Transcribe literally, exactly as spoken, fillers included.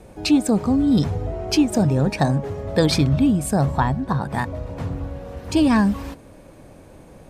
制作工艺、制作流程都是绿色环保的。这样